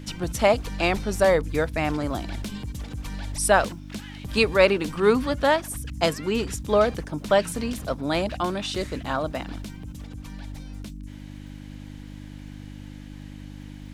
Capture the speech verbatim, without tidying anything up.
to protect and preserve your family land. So, get ready to groove with us as we explore the complexities of land ownership in Alabama.